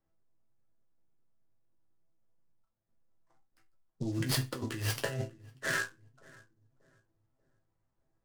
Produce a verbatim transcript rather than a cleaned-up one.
우리 집도 비슷해.